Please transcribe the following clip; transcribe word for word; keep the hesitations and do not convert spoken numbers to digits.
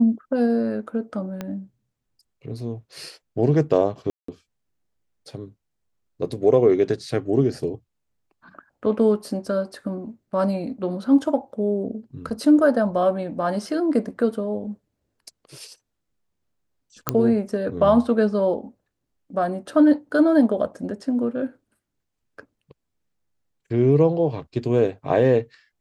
음, 그래, 그랬다며. 그래서 모르겠다. 그 참 나도 뭐라고 얘기해야 될지 잘 모르겠어. 너도 진짜 지금 많이 너무 상처받고 그 음. 친구에 대한 마음이 많이 식은 게 느껴져. 친구, 거의 이제 음, 마음속에서 많이 쳐내, 끊어낸 것 같은데, 친구를. 그런 거 같기도 해. 아예